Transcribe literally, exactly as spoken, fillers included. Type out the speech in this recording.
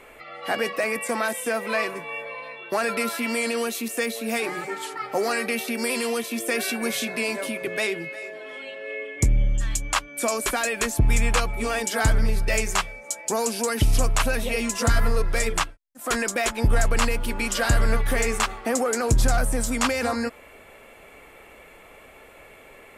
I've been thinking to myself lately, wonder did she mean it when she say she hate me? Or wonder did she mean it when she say she wish she didn't keep the baby? Told Sally to speed it up, you ain't driving Miss Daisy. Rolls Royce truck plus, yeah, you driving little baby. From the back and grab a neck, you be driving her crazy. Ain't worked no job since we met, I'm the